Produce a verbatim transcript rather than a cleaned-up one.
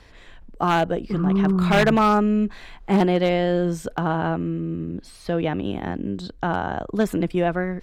Uh, but you can like have cardamom, and it is um, so yummy. And uh, listen, if you ever